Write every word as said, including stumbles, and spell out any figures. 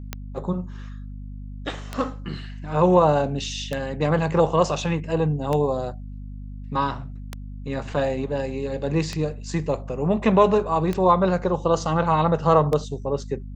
يكون هو مش بيعملها كده وخلاص عشان يتقال ان هو معاها، يا- فيبقى يبقى ليه صي- صيت اكتر. وممكن برضه يبقى عبيط وهو عاملها كده وخلاص، عاملها علامة هرم بس وخلاص كده.